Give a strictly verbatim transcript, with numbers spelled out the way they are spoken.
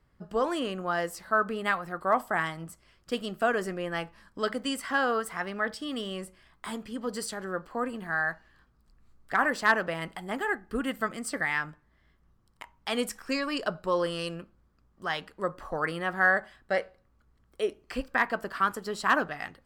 Bullying was her being out with her girlfriends, taking photos and being like, look at these hoes having martinis. And people just started reporting her, got her shadow banned, and then got her booted from Instagram. And it's clearly a bullying, like, reporting of her, but it kicked back up the concept of shadow banned.